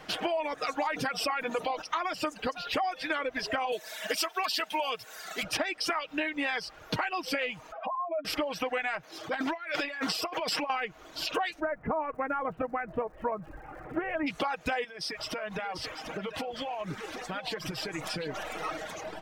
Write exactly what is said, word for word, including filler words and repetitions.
Ball on the right-hand side in the box. Alisson comes charging out of his goal. It's a rush of blood. He takes out Nunez. Penalty. Haaland scores the winner. Then right at the end, Szoboszlai. Straight red card when Alisson went up front. Really bad day this, it's turned out. Liverpool one, Manchester City two.